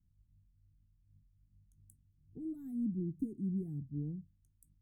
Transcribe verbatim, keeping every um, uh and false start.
Ụlọ anyị bụ nke iri abụọ.